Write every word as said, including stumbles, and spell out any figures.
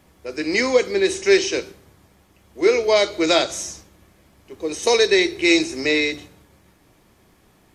that the new administration will work with us to consolidate gains made